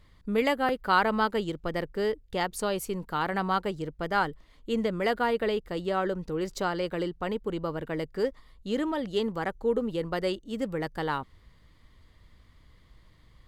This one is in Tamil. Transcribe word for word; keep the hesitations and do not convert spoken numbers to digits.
மிளகாய் காரமாக இருப்பதற்கு கேப்சாய்சின் காரணமாக இருப்பதால், இந்த மிளகாய்களைக் கையாளும் தொழிற்சாலைகளில் பணிபுரிபவர்களுக்கு இருமல் ஏன் வரக்கூடும் என்பதை இது விளக்கலாம்.